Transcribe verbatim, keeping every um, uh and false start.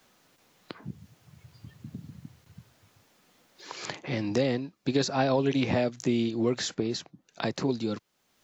And then because I already have the workspace, I told you